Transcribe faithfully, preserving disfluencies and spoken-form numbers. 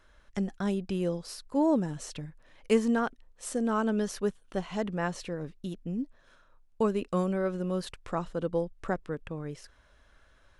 An ideal schoolmaster is not synonymous with the headmaster of Eton or the owner of the most profitable preparatory school.